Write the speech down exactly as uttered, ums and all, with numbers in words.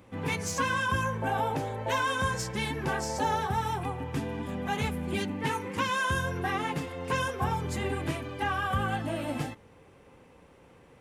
It's sorrow lost in my soul, but if you don't come back, come home to me, darling.